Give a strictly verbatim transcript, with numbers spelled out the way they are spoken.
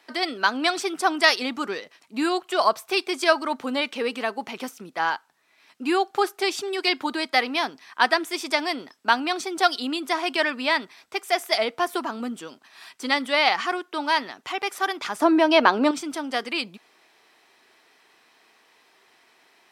든 망명 신청자 일부를 뉴욕주 업스테이트 지역으로 보낼 계획이라고 밝혔습니다. 뉴욕 포스트 십육 일 보도에 따르면 아담스 시장은 망명 신청 이민자 해결을 위한 텍사스 엘파소 방문 중 지난주에 하루 동안 팔백삼십오 명의 망명 신청자들이